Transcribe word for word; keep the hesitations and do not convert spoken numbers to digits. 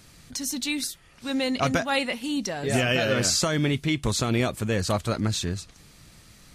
to seduce women I in bet, the way that he does. Yeah, yeah, yeah, yeah. There's so many people signing up for this after that message.